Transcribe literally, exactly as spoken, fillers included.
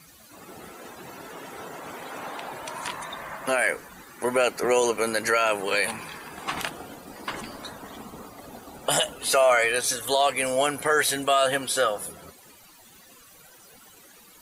Alright, we're about to roll up in the driveway. Sorry, this is vlogging one person by himself.